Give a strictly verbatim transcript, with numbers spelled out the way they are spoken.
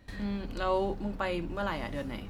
อืมแล้วมึงไปเมื่อไหร่อ่ะเดือนไหน